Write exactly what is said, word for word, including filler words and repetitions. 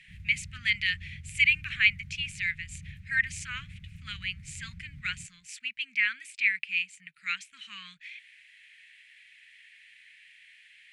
Miss Belinda, sitting behind the tea service, heard a soft, flowing, silken rustle sweeping down the staircase and across the hall